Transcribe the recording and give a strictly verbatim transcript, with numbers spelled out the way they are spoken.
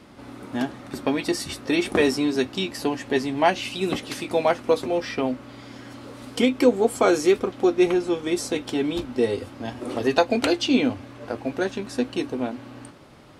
né? Principalmente esses três pezinhos aqui, que são os pezinhos mais finos, que ficam mais próximos ao chão. O que que eu vou fazer para poder resolver isso aqui? É a minha ideia, né? Mas ele tá completinho, tá completinho com isso aqui, tá vendo?